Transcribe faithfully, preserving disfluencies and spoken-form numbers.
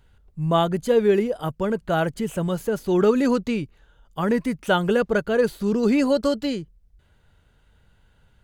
मागच्या वेळी आपण कारची समस्या सोडवली होती आणि ती चांगल्या प्रकारे सुरूही होत होती.